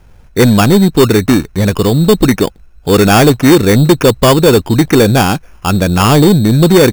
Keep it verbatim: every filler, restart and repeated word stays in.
என் மனைவி போடுற டீ எனக்கு ரொம்ப பிடிக்கும். ஒரு நாளைக்கு ரெண்டு கப்பாவது அதை குடிக்கலன்னா அந்த நாளே நிம்மதியா இருக்கு.